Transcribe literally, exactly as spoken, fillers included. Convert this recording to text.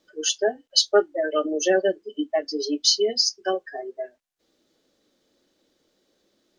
fusta es pot veure al Museu d'Antiguitats Egípcies del Caire.